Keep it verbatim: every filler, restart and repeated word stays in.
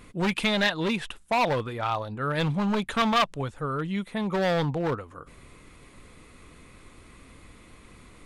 We can at least follow the islander, and when we come up with her, you can go on board of her.